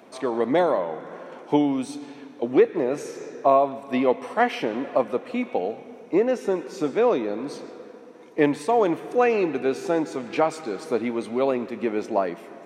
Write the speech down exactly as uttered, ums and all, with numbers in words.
Oscar Romero, whose witness of the oppression of the people, innocent civilians, and so inflamed this sense of justice that he was willing to give his life